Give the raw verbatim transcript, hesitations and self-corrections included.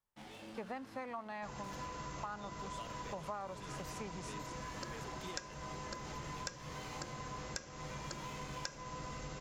και δεν θέλω να έχουν πάνω τους το βάρος της ευσύγησης.